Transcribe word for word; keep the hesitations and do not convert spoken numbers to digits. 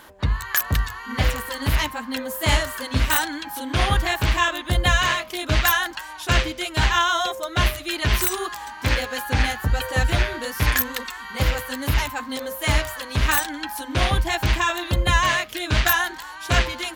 Nettwissen ist einfach, nimm es selbst in die Hand. Zur Not Heft, Kabelbinder, Klebeband. Schreib die Dinge auf und mach sie wieder zu. Du der beste Netzbastlerin bist du. Nettwissen ist einfach, nimm es selbst in die Hand. Zur Not Heft, Kabelbinder, Klebeband. Schreib die Dinge